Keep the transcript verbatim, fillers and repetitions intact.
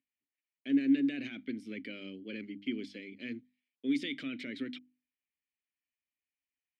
And then, then that happens, like uh, what M V P was saying. And when we say contracts, we're talking